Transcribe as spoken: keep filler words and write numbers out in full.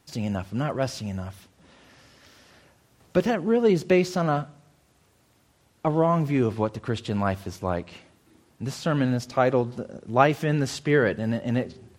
resting enough. I'm not resting enough. But that really is based on a, a wrong view of what the Christian life is like. And this sermon is titled Life in the Spirit, and, and it